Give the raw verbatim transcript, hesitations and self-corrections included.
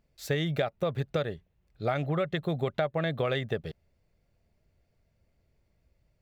ସେଇ ଗାତ ଭିତରେ, ଲାଙ୍ଗୁଡ଼ଟିକୁ ଗୋଟାପଣେ ଗଳେଇ ଦେବେ ।